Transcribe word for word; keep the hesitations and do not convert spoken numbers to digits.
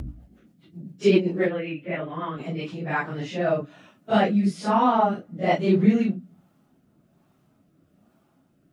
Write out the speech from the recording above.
didn't really get along, and they came back on the show. But you saw that they really